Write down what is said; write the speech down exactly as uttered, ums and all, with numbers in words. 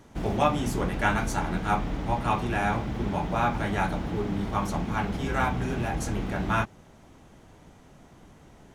ผมว่ามีส่วนในการรักษานะครับเพราะคราวที่แล้วคุณบอกว่าภรรยากับคุณมีความสัมพันธ์ที่ราบรื่นและสนิทกันมาก